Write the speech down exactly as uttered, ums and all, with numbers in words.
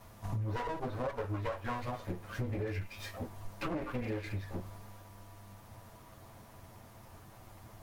Nous avons besoin d'abolir d'urgence les privilèges fiscaux, tous les privilèges fiscaux.